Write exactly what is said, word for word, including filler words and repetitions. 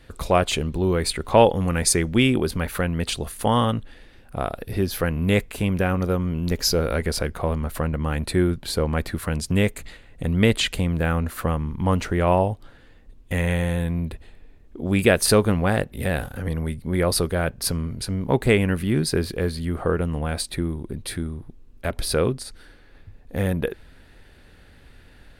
Clutch and Blue Oyster Cult. And when I say we, it was my friend Mitch LaFawn. Uh, his friend Nick came down with them. Nick's, a, I guess I'd call him a friend of mine too. So my two friends, Nick and Mitch, came down from Montreal, and we got soaking wet. Yeah, I mean, we, we also got some some okay interviews, as as you heard on the last two two episodes, and